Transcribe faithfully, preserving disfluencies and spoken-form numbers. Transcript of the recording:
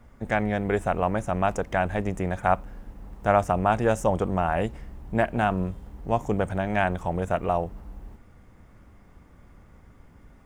การเงินบริษัทเราไม่สามารถจัดการให้จริงๆนะครับแต่เราสามารถที่จะส่งจดหมายแนะนำว่าคุณเป็นพนักงานของบริษัทเรา